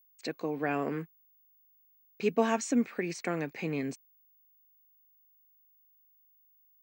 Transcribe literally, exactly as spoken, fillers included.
mystical realm, people have some pretty strong opinions.